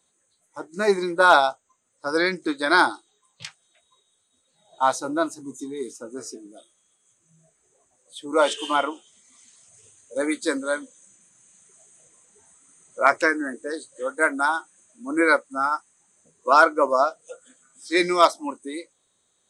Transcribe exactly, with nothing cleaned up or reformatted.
ಹದಿನೈದರಿಂದ ಹದಿನೆಂಟು ಜನ ಆ ಸಂಧಾನ ಸಮಿತಿಯಲ್ಲಿ ಸದಸ್ಯರಿದ್ದಾರೆ. ಶಿವರಾಜ್ ಕುಮಾರ್, ರವಿಚಂದ್ರನ್, ರಾಕ್ಲೈನ್ ವೆಂಕಟೇಶ್, ದೊಡ್ಡಣ್ಣ, ಮುನಿರತ್ನ, ಭಾರ್ಗವ, ಶ್ರೀನಿವಾಸ ಮೂರ್ತಿ,